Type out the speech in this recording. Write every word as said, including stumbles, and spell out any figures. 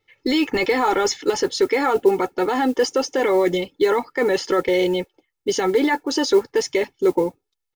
Liigne keharasv laseb su kehal pumbata vähem testosterooni ja rohkem östrogeeni, mis on viljakuse suhtes kehv lugu.